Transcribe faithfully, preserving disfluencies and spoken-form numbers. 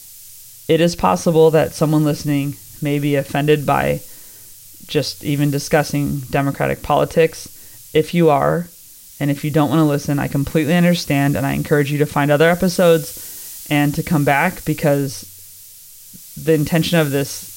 It is possible that someone listening may be offended by just even discussing Democratic politics. If you are, and if you don't want to listen, I completely understand, and I encourage you to find other episodes and to come back, because the intention of this